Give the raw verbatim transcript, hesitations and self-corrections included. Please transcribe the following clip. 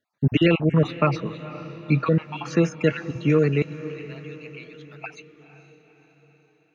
Di algunos pasos, y con voces que repitió el eco milenario de aquellos palacios.